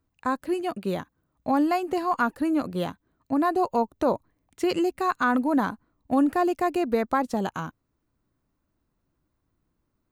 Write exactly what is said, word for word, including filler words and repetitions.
ᱟᱠᱷᱨᱤᱧᱚᱜ ᱜᱮᱭᱟ, ᱚᱱᱞᱟᱭᱤᱱ ᱛᱮᱦᱚᱸ ᱟᱠᱷᱨᱤᱧᱚᱜ ᱜᱮᱭᱟ᱾ ᱚᱱᱟ ᱫᱚ ᱚᱠᱛᱚ ᱪᱮᱫ ᱞᱮᱠᱟ ᱟᱬᱜᱚᱱᱟ ᱚᱱᱠᱟ ᱞᱮᱠᱟ ᱜᱮ ᱵᱮᱯᱟᱨ ᱪᱟᱞᱟᱜᱼᱟ᱾